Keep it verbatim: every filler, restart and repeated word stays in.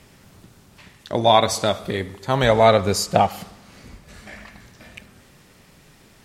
A lot of stuff, Gabe. Tell me a lot of this stuff.